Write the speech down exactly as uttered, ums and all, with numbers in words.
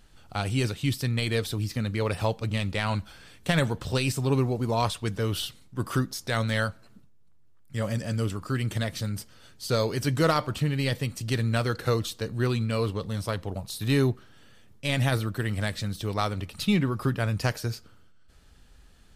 Uh, he is a Houston native, so he's going to be able to help again down, kind of replace a little bit of what we lost with those recruits down there, you know, and, and those recruiting connections. So it's a good opportunity, I think, to get another coach that really knows what Lance Leipold wants to do and has the recruiting connections to allow them to continue to recruit down in Texas.